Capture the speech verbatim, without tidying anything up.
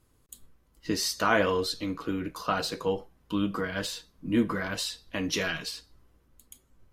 His styles include classical, bluegrass, newgrass, and jazz.